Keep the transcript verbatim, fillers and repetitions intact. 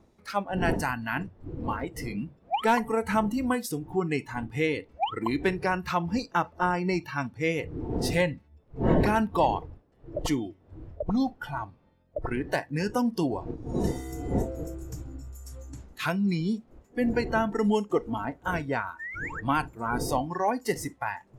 ทำอนาจารนั้นหมายถึงการกระทำที่ไม่สมควรในทางเพศหรือเป็นการทำให้อับอายในทางเพศเช่นการกอดจูบลูบคลำหรือแตะเนื้อต้องตัวทั้งนี้เป็นไปตามประมวลกฎหมายอาญามาตราสองร้อยเจ็ดสิบแปด